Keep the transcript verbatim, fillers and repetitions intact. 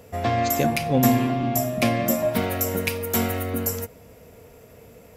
Stiamo con